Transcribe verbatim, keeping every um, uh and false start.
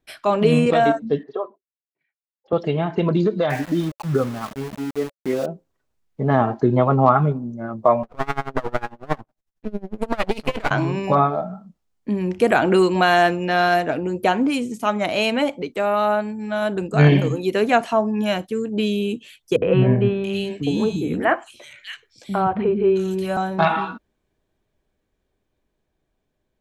Còn Ừm, đi, vậy thì ơ cái chốt chốt thế nhá. Thế mà đi rước đèn thì đi cung đường nào? Đi đi bên phía thế nào? Từ nhà văn hóa mình, ờ, vòng qua đầu làng, đúng không? ừm, nhưng mà đi cái Xong đi đoạn qua ừm, cái đoạn đường mà ờ, đoạn đường tránh đi sau nhà em ấy, để cho ờ, đừng có ảnh ừm, hưởng gì tới giao thông nha, chứ đi trẻ em ừm, đi cũng nguy đi hiểm lắm. Ờ, thì thì ờ, à